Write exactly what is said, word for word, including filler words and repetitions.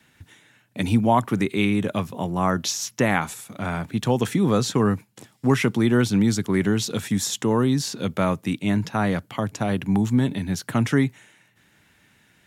and he walked with the aid of a large staff. Uh, he told a few of us who are worship leaders and music leaders a few stories about the anti-apartheid movement in his country.